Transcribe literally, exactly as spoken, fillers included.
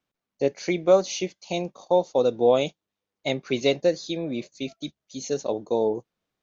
The tribal chieftain called for the boy and presented him with fifty pieces of gold.